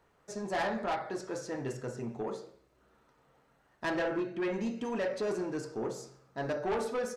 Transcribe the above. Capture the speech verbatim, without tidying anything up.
Since I am practice question discussing course, and there will be twenty-two lectures in this course, and the course will